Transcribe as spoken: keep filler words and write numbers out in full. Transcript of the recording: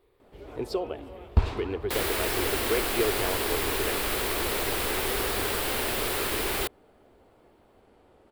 and Solvay, written and presented by some of the great Geo talent working today.